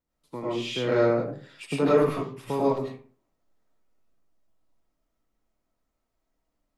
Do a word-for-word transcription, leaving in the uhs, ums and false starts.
مش آه، مش مدرب ف- فاضي.